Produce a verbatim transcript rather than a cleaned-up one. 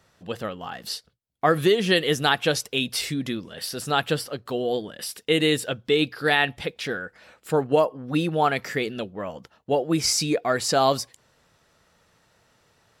with our lives. Our vision is not just a to-do list. It's not just a goal list. It is a big, grand picture for what we want to create in the world, what we see ourselves